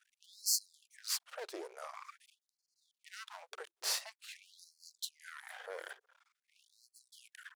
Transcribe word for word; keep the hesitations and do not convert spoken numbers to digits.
he's, he's pretty naughty. You don't particularly marry her.